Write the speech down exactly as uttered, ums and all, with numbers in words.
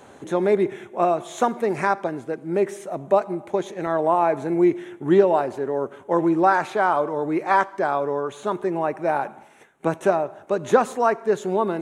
until maybe uh, something happens that makes a button push in our lives and we realize it, or or we lash out, or we act out, or something like that. But uh, but just like this woman,